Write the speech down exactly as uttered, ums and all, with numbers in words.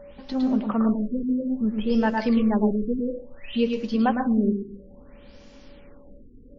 und Kommentierung zum Thema Kriminalität spielt für die Massen nicht.